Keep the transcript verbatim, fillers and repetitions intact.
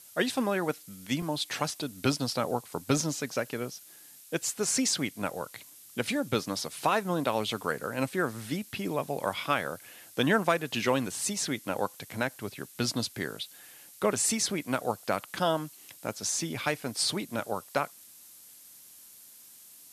Are you familiar with the most trusted business network for business executives? It's the C-Suite Network. If you're a business of five million dollars or greater, and if you're a V P level or higher, then you're invited to join the C-Suite Network to connect with your business peers. Go to c suite network dot com. That's a C-suite network dot com.